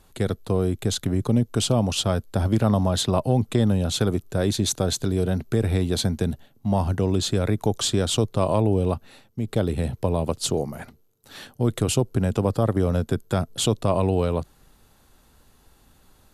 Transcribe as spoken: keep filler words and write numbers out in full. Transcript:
kertoi keskiviikon Ykkösaamussa, että viranomaisilla on keinoja selvittää ISIS-taistelijoiden perheenjäsenten mahdollisia rikoksia sota-alueella, mikäli he palaavat Suomeen. Oikeusoppineet ovat arvioineet, että sota-alueella